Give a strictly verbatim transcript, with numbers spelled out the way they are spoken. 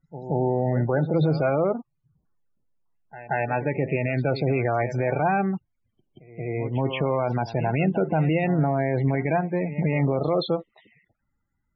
un buen procesador, además de que tienen doce gigabytes de RAM, eh, mucho almacenamiento también, no es muy grande, muy engorroso.